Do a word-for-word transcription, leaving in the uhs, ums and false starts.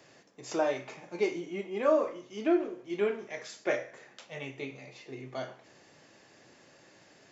it's like okay you you know you don't you don't expect anything actually but